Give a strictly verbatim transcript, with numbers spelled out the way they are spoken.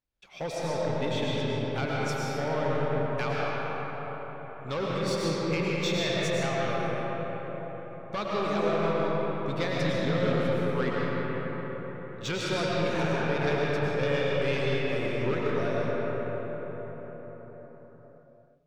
Hostile conditions out of this foreign outlet. Nobody stood any chance out there. Buckley, however, began to yearn for freedom, just like he hadn't been able to bear being a bricklayer.